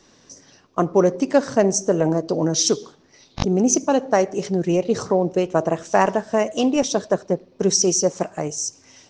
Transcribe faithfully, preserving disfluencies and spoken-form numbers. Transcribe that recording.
aan politieke gunstelinge te ondersoek. Die munisipaliteit ignoreer die grondwet wat regverdige en deursigtige prosesse vereis.